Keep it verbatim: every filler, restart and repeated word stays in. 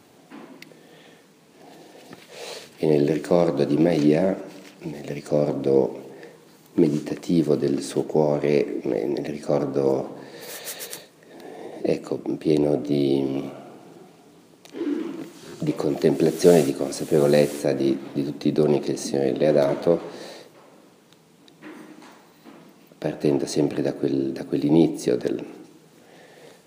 E nel ricordo di Maria, nel ricordo meditativo del suo cuore, nel ricordo ecco, pieno di, di contemplazione, di consapevolezza di, di tutti i doni che il Signore le ha dato, partendo sempre da, quel, da quell'inizio del,